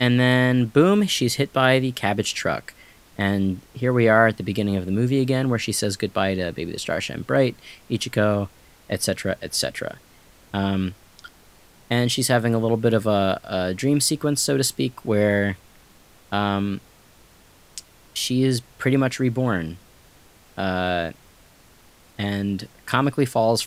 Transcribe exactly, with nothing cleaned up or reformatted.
And then, boom, she's hit by the cabbage truck. And here we are at the beginning of the movie again, where she says goodbye to Baby the Star Shine Bright, Ichiko, et cetera, et cetera. Um, and she's having a little bit of a, a dream sequence, so to speak, where um, she is pretty much reborn. Uh, and comically falls